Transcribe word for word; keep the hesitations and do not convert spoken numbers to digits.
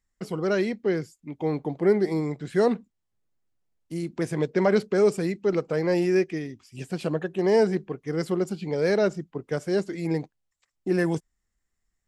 resolver ahí, pues, con, con pura intuición. Y pues se meten varios pedos ahí, pues la traen ahí de que, pues, ¿y esta chamaca quién es? ¿Y por qué resuelve esas chingaderas? ¿Y por qué hace esto? Y le, y le gusta